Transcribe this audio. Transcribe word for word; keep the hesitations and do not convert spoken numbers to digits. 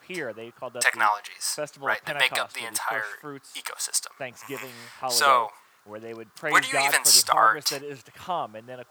here. They called that technologies, the Festival right, of Pentecost, that make up the entire fruits, ecosystem. Thanngiving holiday, so, where they would praise God for the start? harvest that is to come. And then, of